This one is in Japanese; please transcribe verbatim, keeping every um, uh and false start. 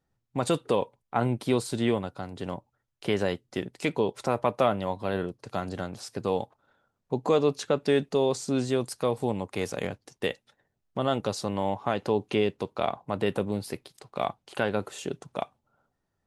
まあちょっと暗記をするような感じの経済っていう、結構にパターンに分かれるって感じなんですけど、僕はどっちかというと数字を使う方の経済をやってて、まあなんかその、はい、統計とか、まあデータ分析とか、機械学習とか、